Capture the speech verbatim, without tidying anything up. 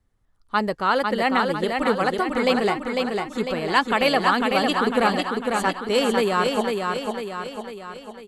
அந்த காலத்துல நாங்க எப்படி வளர்த்தோம் பிள்ளைங்கள பிள்ளைங்கள இப்ப எல்லாம் கடையில வாங்கி வாங்கி குடுக்குறாங்க. சத்தே இல்ல யாருக்கும்.